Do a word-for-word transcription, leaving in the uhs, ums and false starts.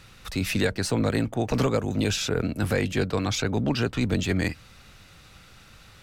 w tej chwili, jakie są na rynku, ta droga również wejdzie do naszego budżetu i będziemy